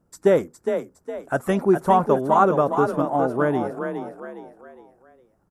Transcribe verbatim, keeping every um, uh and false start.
State. State. State. I think we've I talked think we've a lot about, about this one already. already.